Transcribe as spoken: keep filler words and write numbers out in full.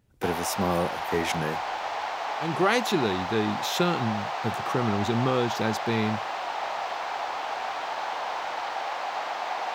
a bit of a smile occasionally. And gradually, the certain of the criminals emerged as being